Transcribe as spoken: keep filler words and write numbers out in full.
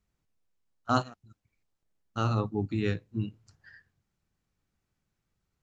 हाँ हाँ हाँ हाँ, वो भी है। हम्म।